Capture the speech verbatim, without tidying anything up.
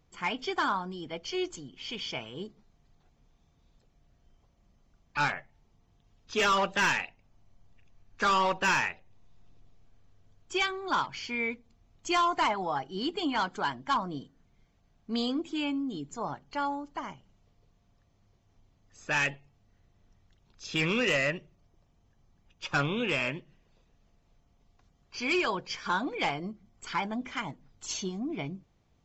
才知道你的知己是谁。二，交代、招待。姜老师交代我一定要转告你，明天你做招待。三，情人、成人。只有成人才能看情人。